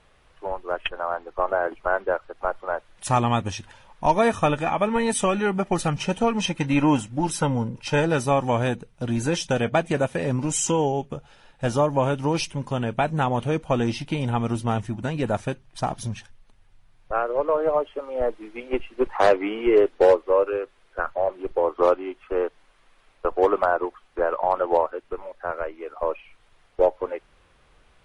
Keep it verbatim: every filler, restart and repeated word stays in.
تند و شنوندگان ارجمند در خدمتتون هستم. سلامت باشید. آقای خالقی، اول من یه سوالی رو بپرسم، چطور میشه که دیروز بورسمون چهل هزار واحد ریزش داره، بعد یه دفعه امروز صبح هزار واحد رشد میکنه، بعد نمادهای پالایشی که این همه روز منفی بودن یه دفعه سبز میشه؟ در حال آقای هاشمی عزیزی یه چیز طبیعیه، بازار سهام یه بازاری که به قول معروف در آن واحد به متغیرهاش واکنش